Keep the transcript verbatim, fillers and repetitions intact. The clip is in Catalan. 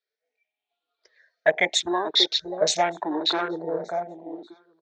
Aquests mots es van col·locar damunt.